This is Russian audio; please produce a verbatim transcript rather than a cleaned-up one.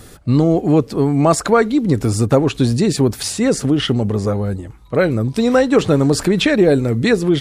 Ну, вот Москва гибнет из-за того, что здесь вот все с высшим образованием. Правильно? Ну, ты не найдешь, наверное, москвича реально без высшего